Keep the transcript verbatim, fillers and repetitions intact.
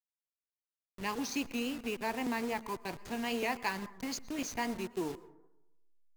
Nagusiki bigarren mailako pertsonaiak antzeztu izan ditu.